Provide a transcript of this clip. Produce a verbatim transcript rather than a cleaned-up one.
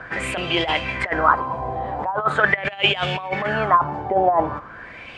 sembilan Januari. Kalau saudara yang mau menginap dengan